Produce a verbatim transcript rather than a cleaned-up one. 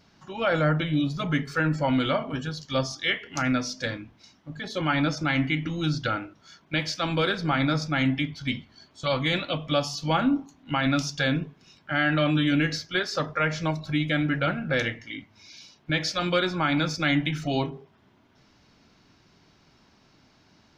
two, I'll have to use the big friend formula, which is plus eight minus ten. Okay, so minus ninety-two is done. Next number is minus ninety-three. So again a plus one minus ten, and on the units place subtraction of three can be done directly. Next number is minus ninety-four.